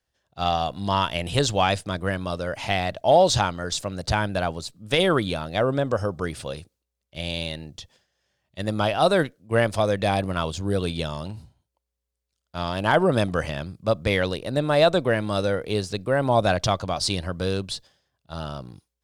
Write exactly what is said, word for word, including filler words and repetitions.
Uh, my and his wife, my grandmother, had Alzheimer's from the time that I was very young. I remember her briefly. And and then my other grandfather died when I was really young. Uh, and I remember him, but barely. And then my other grandmother is the grandma that I talk about seeing her boobs. Um,